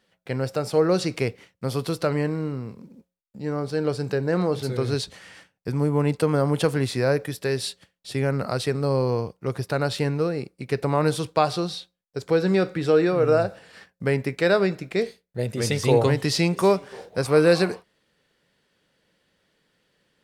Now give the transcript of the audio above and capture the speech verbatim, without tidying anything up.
que no están solos y que nosotros también, you know, los entendemos. Sí. Entonces, es muy bonito, me da mucha felicidad que ustedes sigan haciendo lo que están haciendo y, y que tomaron esos pasos después de mi episodio, ¿verdad? Mm. veinte, ¿qué era? ¿veinte qué? veinticinco. veinticinco. Después de ese...